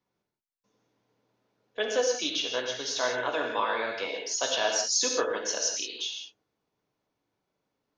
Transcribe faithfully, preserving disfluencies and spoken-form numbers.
Princess Peach eventually starred in other Mario games, such as Super Princess Peach.